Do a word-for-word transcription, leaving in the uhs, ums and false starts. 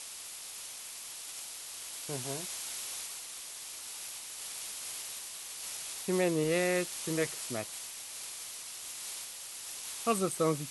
Hı hı. Kime niyet, kime kısmet. Hazırsanız